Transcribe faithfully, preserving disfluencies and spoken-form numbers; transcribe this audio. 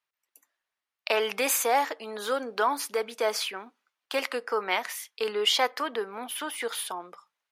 Elle dessert une zone dense d'habitations, quelques commerces et le château de Monceau-sur-Sambre.